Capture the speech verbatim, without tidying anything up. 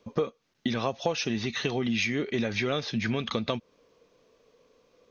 Il rapproche les écrits religieux et la violence du monde contemporain.